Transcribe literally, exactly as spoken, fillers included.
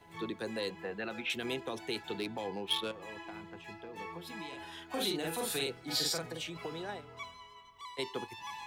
dipendente dell'avvicinamento al tetto dei bonus ottanta, cento euro e così via, così nel forfait i sessantacinquemila euro tetto, perché